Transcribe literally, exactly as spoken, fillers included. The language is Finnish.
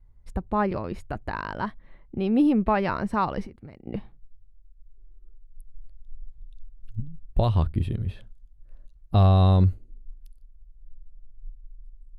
sitä pajoista täällä, niin mihin pajaan sä olisit mennyt? Paha kysymys. Uh,